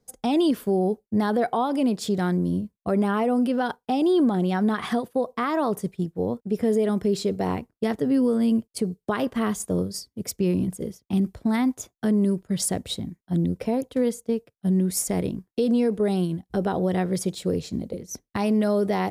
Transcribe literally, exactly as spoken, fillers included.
any fool. Now they're all going to cheat on me. Or now I don't give out any money. I'm not helpful at all to people because they don't pay shit back. You have to be willing to bypass those experiences and plant a new perception, a new characteristic, a new setting in your brain about whatever situation it is. I know that